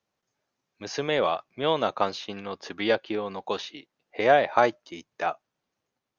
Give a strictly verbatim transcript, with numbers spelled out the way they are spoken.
娘は、妙な関心のつぶやきを残し、部屋へ入っていった。